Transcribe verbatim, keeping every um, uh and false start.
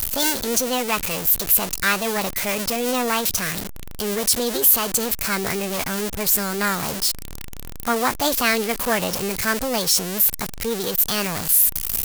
thing into their records except either what occurred during their lifetime, and which may be said to have come under their own personal knowledge, or what they found recorded in the compilations of previous annalists.